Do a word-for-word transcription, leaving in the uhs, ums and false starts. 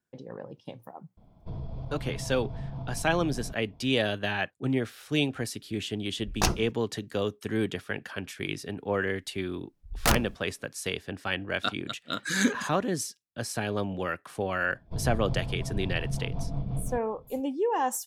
idea really came from. Okay, so asylum is this idea that when you're fleeing persecution, you should be able to go through different countries in order to find a place that's safe and find refuge. How does asylum work for several decades in the United States? So in the U S,